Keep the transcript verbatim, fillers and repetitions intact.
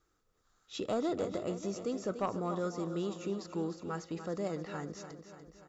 She added that the existing support models in mainstream schools must be further enhanced.